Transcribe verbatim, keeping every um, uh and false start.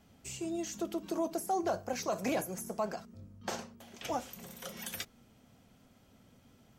Ощущение, что тут рота солдат прошла в грязных сапогах. О.